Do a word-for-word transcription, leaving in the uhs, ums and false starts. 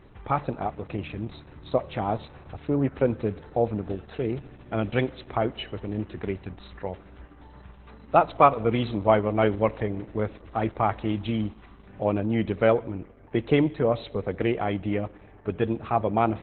patent applications such as a fully printed ovenable tray and a drinks pouch with an integrated straw. That's part of the reason why we're now working with I PAC A G on a new development. They came to us with a great idea but didn't have a manufacturer